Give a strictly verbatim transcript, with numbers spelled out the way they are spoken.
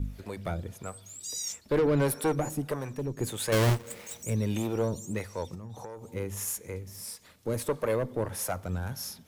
muy padres, ¿no? Pero bueno, esto es básicamente lo que sucede en el libro de Job, ¿no? Job es, es puesto a prueba por Satanás,